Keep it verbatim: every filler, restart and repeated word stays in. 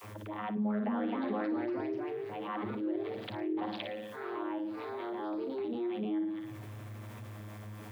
To add more value to our work, I had to do it with our investors. I, so, finance.